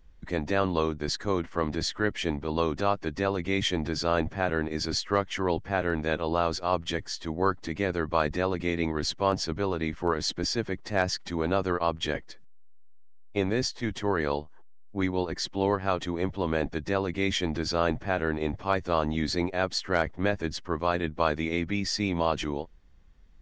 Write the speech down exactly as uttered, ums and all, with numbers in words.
You can download this code from description below. The delegation design pattern is a structural pattern that allows objects to work together by delegating responsibility for a specific task to another object. In this tutorial, we will explore how to implement the delegation design pattern in Python using abstract methods provided by the A B C module.